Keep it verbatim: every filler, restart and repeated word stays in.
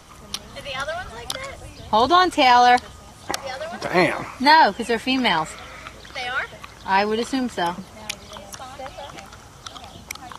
Are the other ones like that? Hold on, Taylor. The other ones? Damn. No, because they're females. They are? I would assume so.